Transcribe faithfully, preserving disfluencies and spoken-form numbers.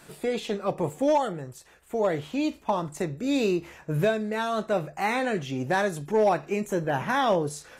efficient a performance for a heat pump to be the amount of energy that is brought into the house